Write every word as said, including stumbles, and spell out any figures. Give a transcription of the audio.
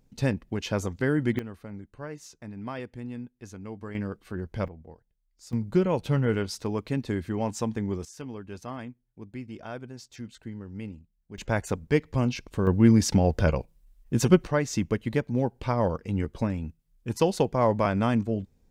tint, which has a very beginner-friendly price and in my opinion is a no-brainer for your pedal board. Some good alternatives to look into if you want something with a similar design would be the Ibanez Tube Screamer Mini, which packs a big punch for a really small pedal. It's a bit pricey, but you get more power in your playing. It's also powered by a nine volt